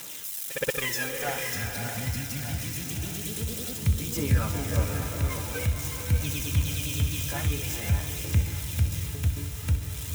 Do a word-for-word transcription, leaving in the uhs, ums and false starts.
Presenta D J Ramo Calle